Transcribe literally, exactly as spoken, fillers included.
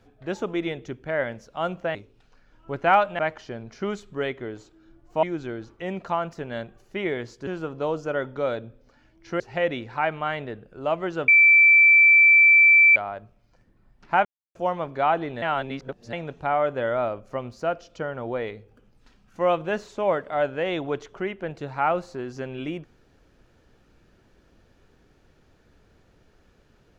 disobedient to parents, unthankful, without affection, truce breakers, false accusers, incontinent, fierce, dislikers of those that are good, traitors, heady, high-minded, lovers of God, having a form of godliness, and saying the power thereof, from such turn away. For of this sort are they which creep into houses and lead